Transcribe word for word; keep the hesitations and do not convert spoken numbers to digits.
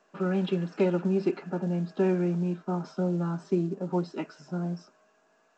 Arranging a scale of music by the names do, re, mi, fa, sol, la, si, a voice exercise.